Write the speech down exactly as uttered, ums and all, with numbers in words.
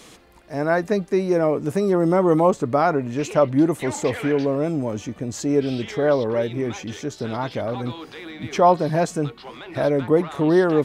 And I think the, you know, the thing you remember most about it is just how beautiful Sophia Loren was. You can see it in the trailer right here. She's just a knockout. And Charlton Heston had a great career of